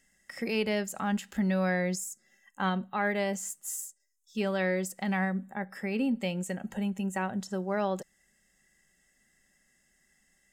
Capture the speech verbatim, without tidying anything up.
creatives, entrepreneurs, um, artists, healers, and are are creating things and putting things out into the world.